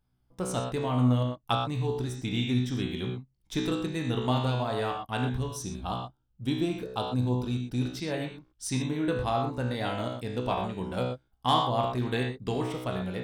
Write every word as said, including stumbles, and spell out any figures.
സത്യമാണെന്ന് അഗ്നിഹോത്രി സ്ഥിരീകരിച്ചുവെങ്കിലും ചിത്രത്തിന്റെ നിർമ്മാതാവായ അനുഭവ് സിൻഹ, വിവേക് അഗ്നിഹോത്രി തീർച്ചയായും സിനിമയുടെ ഭാഗം തന്നെയാണ് എന്ന് പറഞ്ഞുകൊണ്ട് ആ വാർത്തയുടെ ദോഷഫലങ്ങളെ